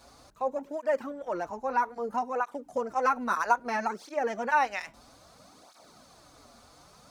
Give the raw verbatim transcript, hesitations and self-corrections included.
เขาก็พูดได้ทั้งหมดแหละเขาก็รักมึงเขาก็รักทุกคนเขารักหมารักแมวรักเชี่ยอะไรก็ได้ไง